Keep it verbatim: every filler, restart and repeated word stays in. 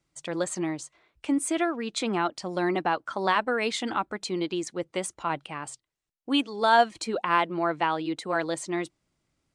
Or listeners, consider reaching out to learn about collaboration opportunities with this podcast. We'd love to add more value to our listeners.